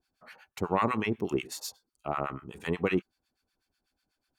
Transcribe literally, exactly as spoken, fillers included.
Toronto Maple Leafs. Um, if anybody